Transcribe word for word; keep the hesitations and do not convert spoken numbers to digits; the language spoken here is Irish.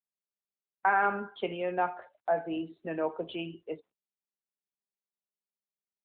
am cinnearnach a bhís na nócaidí is